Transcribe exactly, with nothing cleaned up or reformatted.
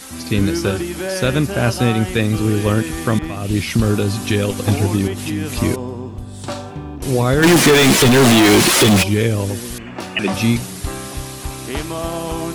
sixteen that said, seven fascinating things we learned from Bobby Shmurda's jail interview with G Q. Why are you getting interviewed in jail at a G